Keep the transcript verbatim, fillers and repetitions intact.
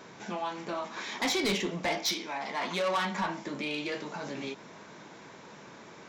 No wonder. Actually, they should batch it, right? Like year one come today, year two come today.